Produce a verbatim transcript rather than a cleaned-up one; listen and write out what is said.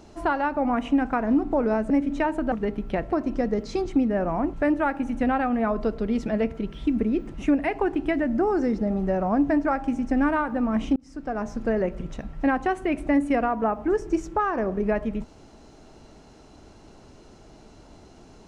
Să aleagă o mașină care nu poluează, beneficiază de etichetă. Un tichet de cinci mii de roni pentru achiziționarea unui autoturism electric hibrid și un ecotichet de douăzeci de mii de roni pentru achiziționarea de mașini o sută la sută electrice. În această extensie Rabla Plus dispare obligativitatea